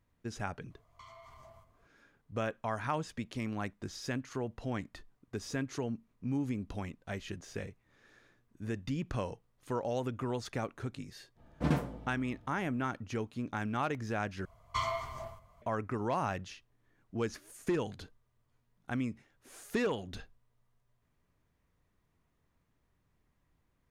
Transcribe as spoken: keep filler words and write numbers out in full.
this happened. But our house became like the central point, the central moving point, I should say, the depot for all the Girl Scout cookies. I mean, I am not joking. I'm not exaggerating. Our garage was filled. I mean, filled